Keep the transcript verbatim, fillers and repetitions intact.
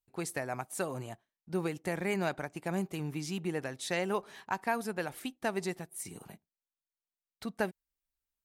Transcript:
Questa è l'Amazzonia, dove il terreno è praticamente invisibile dal cielo a causa della fitta vegetazione. Tuttavia